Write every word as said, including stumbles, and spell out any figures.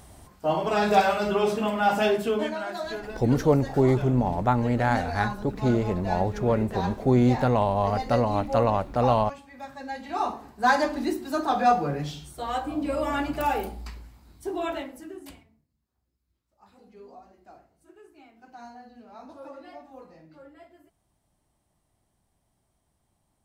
ผมชวนคุยคุณหมอบ้างไม่ได้เหรอฮะทุกทีเห็นหมอชวนผมคุยตลอดตลอดตลอดตลอด